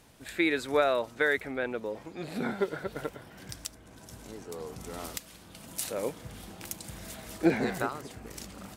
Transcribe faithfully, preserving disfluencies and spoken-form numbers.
feet as well. Very commendable. He's a little drunk. So? Good balance for me.